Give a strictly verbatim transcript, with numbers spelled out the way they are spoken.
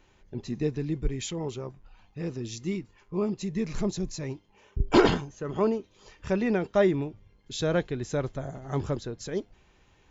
امتداد الليبر ايشونج هذا جديد هو امتداد ال خمسة وتسعين. سامحوني خلينا نقيموا الشراكة اللي صارت عام خمسة وتسعين.